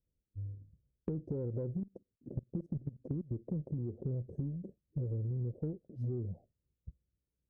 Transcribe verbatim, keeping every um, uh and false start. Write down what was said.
Peter David la possibilité de conclure l'intrigue dans un numéro géant.